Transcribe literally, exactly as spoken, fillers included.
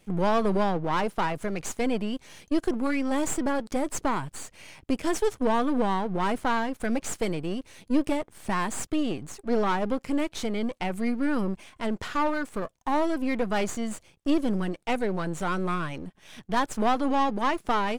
wall-to-wall Wi-Fi from Xfinity, you could worry less about dead spots. Because with wall-to-wall Wi-Fi from Xfinity, you get fast speeds, reliable connection in every room, and power for all of your devices, even when everyone's online. That's wall-to-wall Wi-Fi